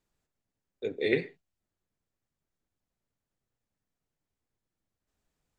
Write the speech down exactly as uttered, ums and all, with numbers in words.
الايه؟